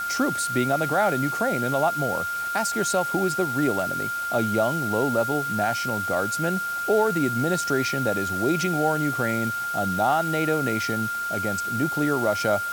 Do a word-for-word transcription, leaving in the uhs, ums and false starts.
troops being on the ground in Ukraine, and a lot more. Ask yourself, who is the real enemy? A young, low-level National Guardsman, or the administration that is waging war in Ukraine, a non-NATO nation, against nuclear Russia?